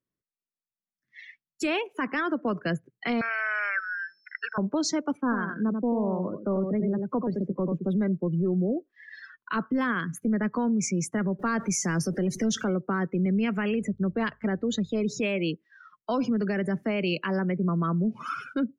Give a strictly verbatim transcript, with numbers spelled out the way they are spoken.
Και θα κάνω το podcast. Ε, λοιπόν, πώς έπαθα Α, να, να πω το τραγελαφικό περιστατικό του σπασμένου ποδιού μου. Απλά στη μετακόμιση στραβοπάτησα στο τελευταίο σκαλοπάτι με μια βαλίτσα την οποία κρατούσα χέρι-χέρι, όχι με τον καρατζαφέρι, αλλά με τη μαμά μου.